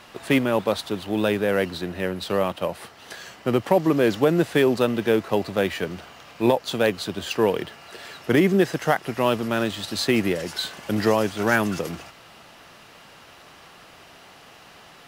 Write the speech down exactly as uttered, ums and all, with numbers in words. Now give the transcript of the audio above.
that female bustards will lay their eggs in here in Saratov. Now the problem is, when the fields undergo cultivation, lots of eggs are destroyed. But even if the tractor driver manages to see the eggs and drives around them,